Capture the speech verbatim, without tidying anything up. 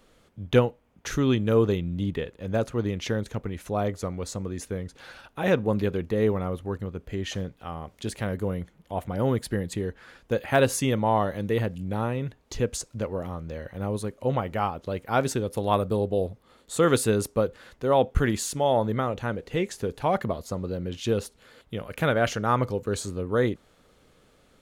don't truly know they need it. And that's where the insurance company flags them with some of these things. I had one the other day when I was working with a patient, uh, just kind of going off my own experience here, that had a C M R and they had nine tips that were on there. And I was like, oh my God, like obviously that's a lot of billable services, but they're all pretty small. And the amount of time it takes to talk about some of them is just, you know, kind of astronomical versus the rate.